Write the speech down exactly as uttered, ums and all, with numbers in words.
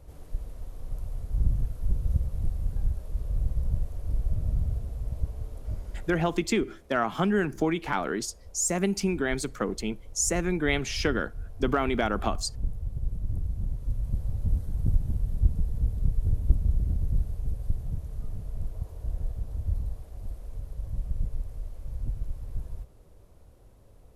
They're healthy too. They're one hundred forty calories, seventeen grams of protein, seven grams sugar, the brownie batter puffs.